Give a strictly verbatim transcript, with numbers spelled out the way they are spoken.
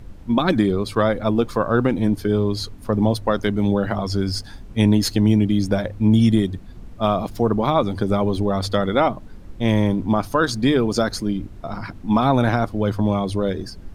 my deals, right? I look for urban infills. For the most part, they've been warehouses in these communities that needed uh, affordable housing, because that was where I started out. And my first deal was actually a mile and a half away from where I was raised.